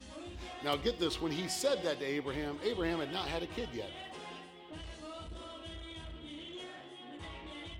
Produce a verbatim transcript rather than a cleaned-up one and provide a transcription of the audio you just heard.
Now get this, when he said that to Abraham, Abraham had not had a kid yet.